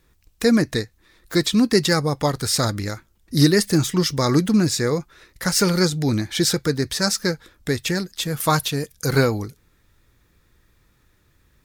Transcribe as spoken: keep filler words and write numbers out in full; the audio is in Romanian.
Teme-te, căci nu degeaba poartă sabia. El este în slujba lui Dumnezeu ca să-l răzbune și să pedepsească pe cel ce face răul.